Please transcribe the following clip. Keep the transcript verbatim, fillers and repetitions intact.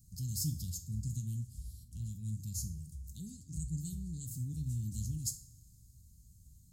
ja de Sitges, concretament a la Blanca Subur. Avui recordem la figura de, de Joan Escola.